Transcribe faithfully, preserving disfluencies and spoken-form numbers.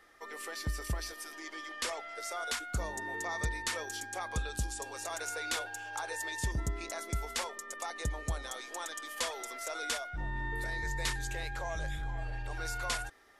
Broken friendships is friendships is leaving you broke. It's hard to be cold when poverty close. You popular too, so it's hard to say no. I just made two, he asked me for four. If I give him one now, he wanna be foes. I'm telling y'all, fame is dangerous, can't call it. Don't miss calls.